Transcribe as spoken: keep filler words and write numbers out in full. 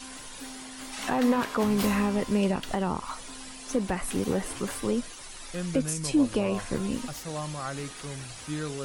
I'm not going to have it made up at all, said Bessie listlessly. It's too gay for me. Assalamu alaikum, dear